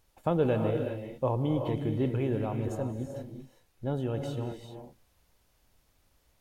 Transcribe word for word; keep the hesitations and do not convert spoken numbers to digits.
Fin de l'année, hormis quelques débris de l'armée samnite, l'insurrection